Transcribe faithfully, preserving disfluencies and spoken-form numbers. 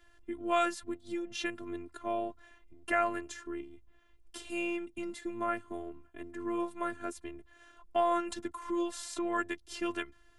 It was what you gentlemen call gallantry, came into my home and drove my husband on to the cruel sword that killed him.